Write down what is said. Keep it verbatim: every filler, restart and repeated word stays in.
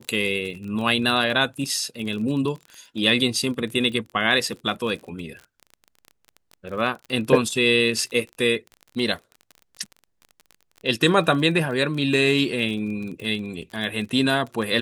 que no hay nada gratis en el mundo y alguien siempre tiene que pagar ese plato de comida, ¿verdad? Entonces, este, mira, el tema también de Javier Milei en, en Argentina, pues él